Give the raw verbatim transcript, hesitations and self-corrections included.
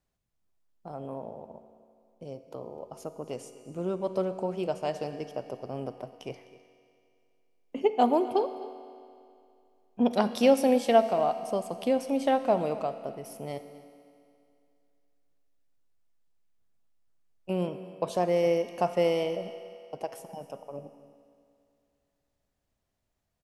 あの、えっと、あそこです。ブルーボトルコーヒーが最初にできたとこなんだったっけ？え、あ、本当？うん、あ、清澄白河。そうそう、清澄白河も良かったですね。うん、おしゃれカフェがたくさんあるところ。